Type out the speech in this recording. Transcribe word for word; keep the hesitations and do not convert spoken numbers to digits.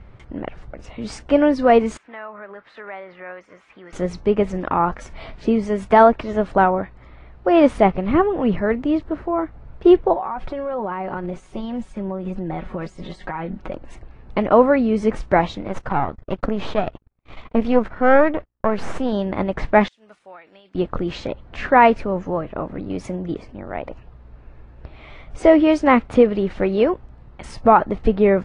Metaphors. Her skin was white as snow, her lips were red as roses. He was as big as an ox. She was as delicate as a flower. Wait a second, haven't we heard these before? People often rely on the same similes and metaphors to describe things. An overused expression is called a cliché. If you have heard or seen an expression before, it may be a cliché. Try to avoid overusing these in your writing. So here's an activity for you. Spot the figure of